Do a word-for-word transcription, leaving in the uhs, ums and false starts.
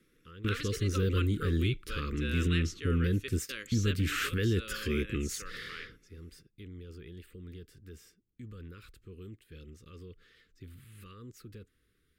eingeschlossen selber nie erlebt haben, diesen Moment des über die Schwelle tretens. Sie haben es eben ja so ähnlich formuliert, des über Nacht berühmt werdens. Also Sie waren zu der